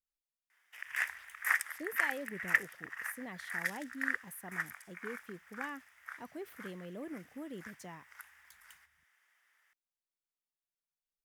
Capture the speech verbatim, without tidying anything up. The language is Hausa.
Tsuntsaye guda uku suna shawagi a sama, a gefe kuma akwai fure mai launin kore da ja.